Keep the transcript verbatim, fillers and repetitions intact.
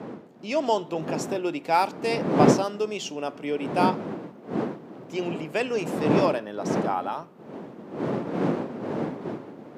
Io monto un castello di carte basandomi su una priorità di un livello inferiore nella scala,